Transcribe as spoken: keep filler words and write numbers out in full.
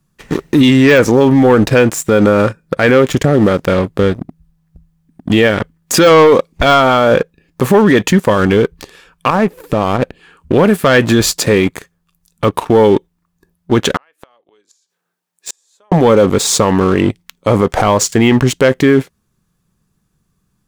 Yeah, it's a little more intense than uh I know what you're talking about though, but yeah. So uh before we get too far into it, I thought, what if I just take a quote which I thought was somewhat of a summary of a Palestinian perspective,